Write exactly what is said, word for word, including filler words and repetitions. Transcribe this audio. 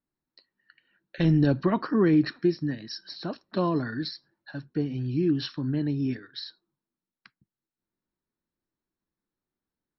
In the brokerage business, soft dollars have been in use for many years.